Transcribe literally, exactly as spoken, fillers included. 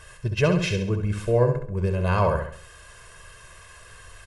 The junction would be formed within an hour.